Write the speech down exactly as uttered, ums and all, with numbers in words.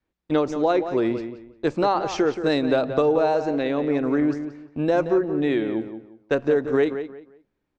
You know, it's likely, if not a sure thing, that Boaz and Naomi and Ruth never knew that their great